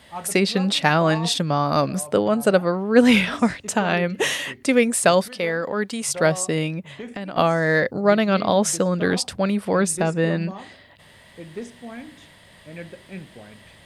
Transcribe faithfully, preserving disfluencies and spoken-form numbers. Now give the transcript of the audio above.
relaxation challenged moms, the ones that have a really hard time doing self-care or de-stressing and are running on all cylinders twenty-four seven. At this point and at the end point.